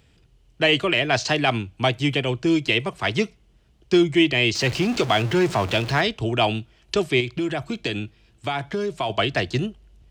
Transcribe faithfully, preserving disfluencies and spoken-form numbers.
Đây có lẽ là sai lầm mà nhiều nhà đầu tư dễ mắc phải nhất. Tư duy này sẽ khiến cho bạn rơi vào trạng thái thụ động trong việc đưa ra quyết định và rơi vào bẫy tài chính.